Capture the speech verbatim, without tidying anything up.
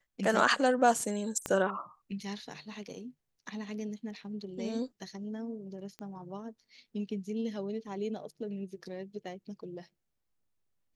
انت كانوا احلى اربع سنين الصراحة. انت عارفة احلى حاجة ايه؟ احلى حاجة ان احنا الحمد لله مم. دخلنا ودرسنا مع بعض. يمكن دي اللي هونت علينا اصلا من الذكريات بتاعتنا كلها.